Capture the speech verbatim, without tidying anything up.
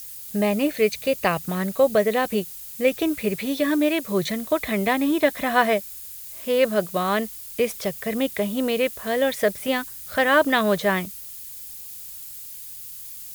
मैंने फ्रिज के तापमान को बदला भी, लेकिन फिर भी यह मेरे भोजन को ठंडा नहीं रख रहा है। हे भगवान, इस चक्कर में कहीं मेरे फल और सब्जियां खराब न हो जाएं।